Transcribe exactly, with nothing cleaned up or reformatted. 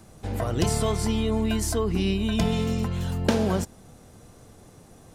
Falei sozinho e sorri com as